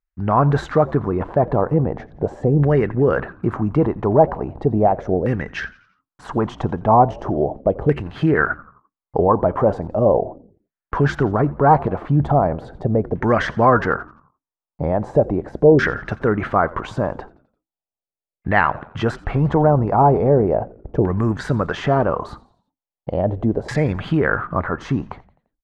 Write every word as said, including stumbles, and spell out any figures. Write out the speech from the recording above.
non-destructively affect our image the same way it would if we did it directly to the actual image. Switch to the Dodge tool by clicking here, or by pressing O. Push the right bracket a few times to make the brush larger, and set the exposure to thirty-five percent. Now, just paint around the eye area to remove some of the shadows, and do the same here on her cheek.